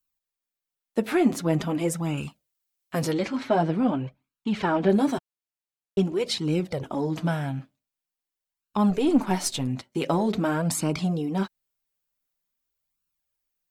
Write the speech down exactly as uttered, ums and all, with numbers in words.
The prince went on his way, and a little further on he found another, in which lived an old man. On being questioned, the old man said he knew nothing.